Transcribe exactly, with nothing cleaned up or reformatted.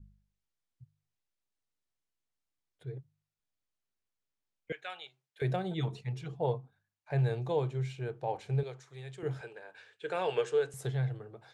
对。就当你对，当你有钱之后，还能够就是保持那个初心，就是很难。就刚刚我们说的慈善什么什么，